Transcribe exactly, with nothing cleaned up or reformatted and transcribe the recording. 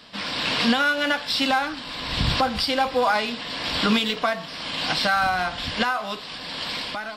nanganganak sila pag sila po ay lumilipad sa laot para